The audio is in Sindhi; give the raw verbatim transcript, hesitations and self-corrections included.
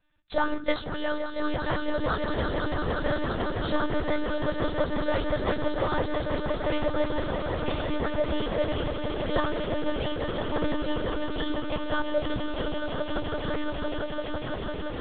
John this real